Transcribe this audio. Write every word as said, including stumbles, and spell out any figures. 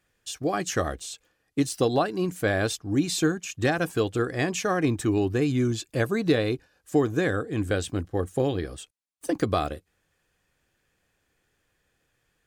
SWI-Charts. It's the lightning-fast research, data filter, and charting tool they use every day for their investment portfolios. Think about it.